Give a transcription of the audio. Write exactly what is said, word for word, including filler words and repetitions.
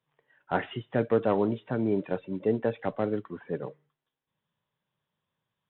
Asiste al protagonista mientras intenta escapar del crucero.